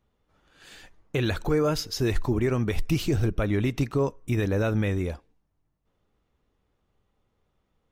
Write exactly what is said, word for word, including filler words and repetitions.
En las cuevas se descubrieron vestigios del Paleolítico y de la Edad Media.